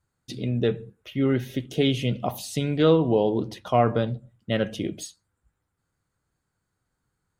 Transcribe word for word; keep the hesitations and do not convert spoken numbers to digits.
in the purification of single-walled carbon nanotubes.